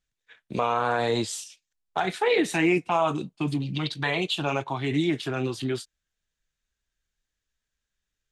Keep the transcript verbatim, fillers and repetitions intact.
Mas aí foi isso. Aí tá tudo muito bem, tirando a correria, tirando os meus